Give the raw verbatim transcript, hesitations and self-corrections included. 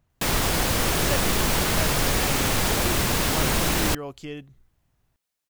Year old kid